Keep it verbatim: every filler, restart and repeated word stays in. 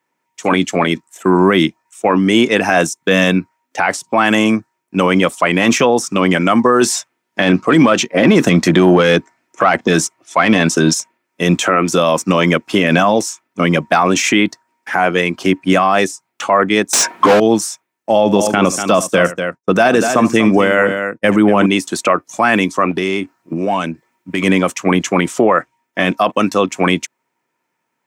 twenty twenty-three. For me, it has been tax planning, knowing your financials, knowing your numbers, and pretty much anything to do with practice finances in terms of knowing your P and Ls, knowing your balance sheet, having K P Is, targets, goals, all those all kind those of kind stuff, of stuff there. there. So that, is, that something is something where, where everyone needs to start planning from day one, beginning of twenty twenty-four, and up until twenty